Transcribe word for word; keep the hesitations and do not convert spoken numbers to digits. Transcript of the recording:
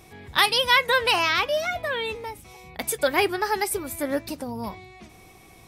ありがとね、ありがとうみんな。ちょっとライブの話もするけど、